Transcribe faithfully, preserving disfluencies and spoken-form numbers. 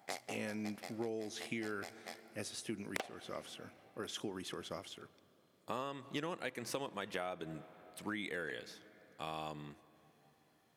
and roles here as a student resource officer or a school resource officer? Um, you know what? I can sum up my job in three areas. Um,